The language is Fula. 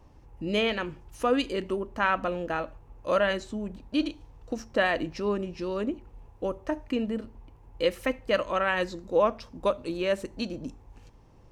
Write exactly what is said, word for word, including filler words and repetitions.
nenam fawi e dow tabal ngal orange uji ɗiɗi kuftaɗi joni joni o takkidir e feccere orange goto goɗɗo yeesa ɗiɗi ɗi